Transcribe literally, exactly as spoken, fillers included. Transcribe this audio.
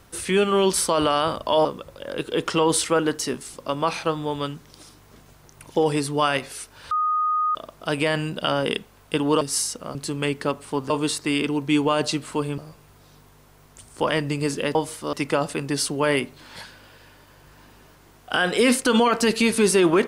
funeral salah of a close relative, a mahram woman or his wife. Again, uh, it, it would uh, to make up for the, obviously it would be wajib for him for ending his i'tikaf in this way. And if the mu'takif is a witness,